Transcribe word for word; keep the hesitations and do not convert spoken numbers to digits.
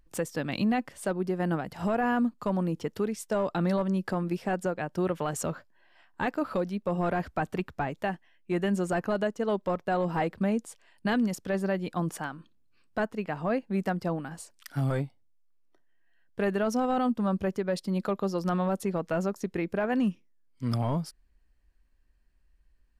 Cestujeme inak sa bude venovať horám, komunite turistov a milovníkom vychádzok a túr v lesoch. Ako chodí po horách Patrik Pajta, jeden zo zakladateľov portálu Hikemates, nám dnes prezradí on sám. Patrik, ahoj, vítam ťa u nás. Ahoj. Pred rozhovorom tu mám pre teba ešte niekoľko zoznamovacích otázok. Si pripravený? No.